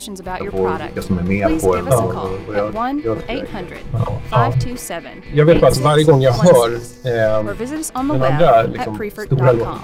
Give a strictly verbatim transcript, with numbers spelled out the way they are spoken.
About your product. Please give us a call at one eight hundred five two seven. Jag vet bara att varje gång jag hör eh, den andra liksom, stora